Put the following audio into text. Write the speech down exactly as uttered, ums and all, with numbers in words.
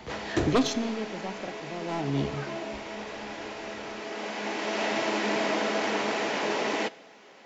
Вечное лето, завтрак в Алании.